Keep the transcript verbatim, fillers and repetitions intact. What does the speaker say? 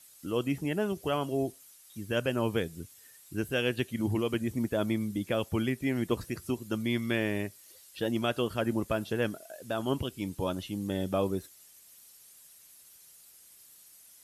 לא דיסני עלינו, כולם אמרו, כי זה הבן העובד. זה סרט שכאילו הוא לא בדיסני מטעמים בעיקר פוליטיים, מתוך סכסוך דמים של אנימטור אחד עם אולפן שלם. בהמון פרקים פה אנשים באו